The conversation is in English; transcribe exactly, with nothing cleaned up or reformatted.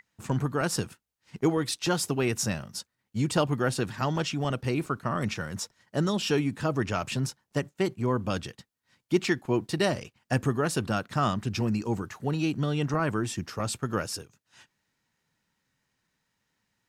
from Progressive. It works just the way it sounds. You tell Progressive how much you want to pay for car insurance, and they'll show you coverage options that fit your budget. Get your quote today at Progressive dot com to join the over twenty-eight million drivers who trust Progressive.